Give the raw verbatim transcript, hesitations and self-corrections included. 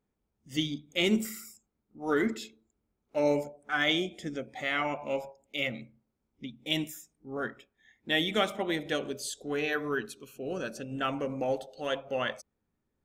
the nth root of a to the power of m. The nth root. Now you guys probably have dealt with square roots before. That's a number multiplied by its.